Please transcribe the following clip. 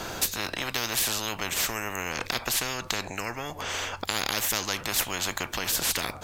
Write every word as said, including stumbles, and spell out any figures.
that even though this is a little bit shorter of an episode than normal, uh, I felt like this was a good place to stop.